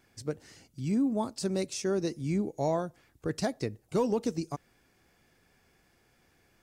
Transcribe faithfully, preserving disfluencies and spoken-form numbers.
But you want to make sure that you are protected. Go look at the